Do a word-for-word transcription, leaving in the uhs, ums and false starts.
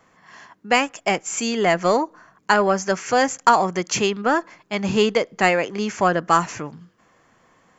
back at sea level I was the first out of the chamber and headed directly for the bathroom